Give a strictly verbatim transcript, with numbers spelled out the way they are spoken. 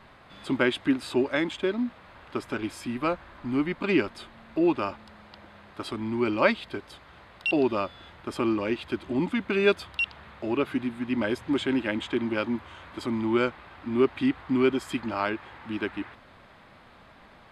Zum Beispiel so einstellen, dass der Receiver nur vibriert oder dass er nur leuchtet oder dass er leuchtet und vibriert oder für die, wie die meisten wahrscheinlich einstellen werden, dass er nur, nur piept, nur das Signal wiedergibt.